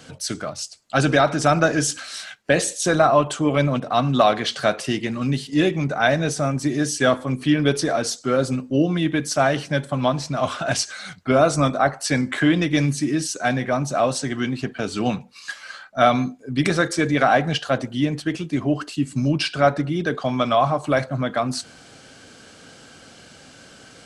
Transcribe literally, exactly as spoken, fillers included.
zu Gast. Also Beate Sander ist Bestseller-Autorin und Anlagestrategin und nicht irgendeine, sondern sie ist ja, von vielen wird sie als Börsen-Omi bezeichnet, von manchen auch als Börsen- und Aktienkönigin. Sie ist eine ganz außergewöhnliche Person. Ähm, wie gesagt, sie hat ihre eigene Strategie entwickelt, die Hoch-Tief-Mut-Strategie. Da kommen wir nachher vielleicht nochmal ganz